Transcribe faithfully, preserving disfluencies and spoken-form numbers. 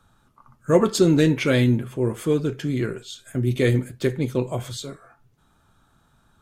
Robertson then trained for a further two years and became a technical officer.